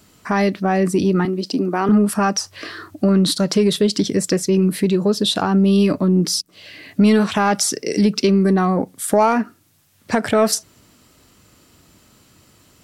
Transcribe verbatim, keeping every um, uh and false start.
weil sie eben einen wichtigen Bahnhof hat und strategisch wichtig ist, deswegen für die russische Armee. Und Mirnohrad liegt eben genau vor Pokrovsk.